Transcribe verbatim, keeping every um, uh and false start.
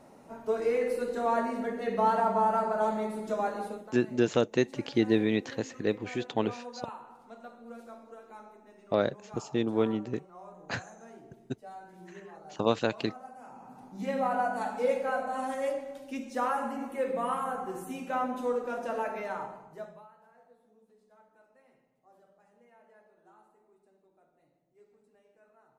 De, de sa tête qui est devenue très célèbre juste en le faisant. Ouais, ça c'est une bonne idée. Ça va faire quelque... ये वाला था। एक आता है कि चार दिन के बाद सी काम छोड़कर चला गया। जब बाद आए तो शुरू से स्टार्ट करते हैं और जब पहले आ जाए तो लास्ट से क्वेश्चन को करते हैं। ये कुछ नहीं करना,